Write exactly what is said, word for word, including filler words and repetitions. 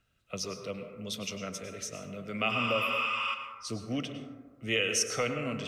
Also da muss man schon ganz ehrlich sein. Ne? Wir machen doch so gut wir es können und